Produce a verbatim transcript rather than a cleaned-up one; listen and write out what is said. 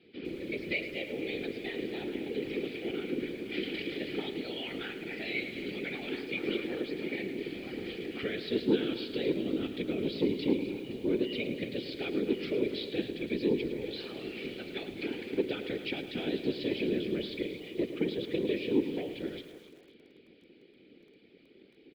Chris is now stable enough to go to C T, where the team can discover the true extent of his injuries. But Doctor Chaktai's decision is risky if Chris's condition falters.